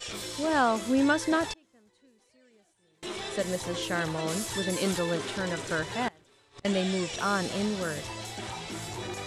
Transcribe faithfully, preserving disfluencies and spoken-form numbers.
Well, we must not take them too seriously, said Missus Charmone, with an indolent turn of her head, and they moved on inward.